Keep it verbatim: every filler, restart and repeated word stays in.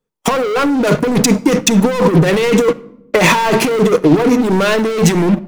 hol lamba politique ƴetti goto danejo e haakejo waɗi ɗi mandeji mum